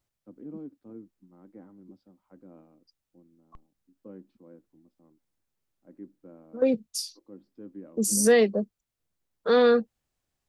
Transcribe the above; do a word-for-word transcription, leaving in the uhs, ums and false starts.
طب ايه رأيك طيب ما اجي اعمل مثلا حاجة تكون آه، دايت شوية، تكون مثلا اجيب آه، ويت؟ سكر ستيفيا او كده. ازاي ده؟ امم